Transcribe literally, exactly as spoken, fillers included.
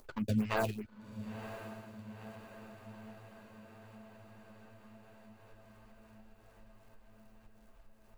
contaminar.